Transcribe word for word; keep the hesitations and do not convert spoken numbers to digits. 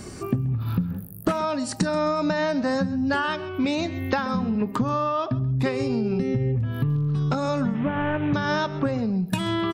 Police come and they knock me down. Cocaine all around my brain.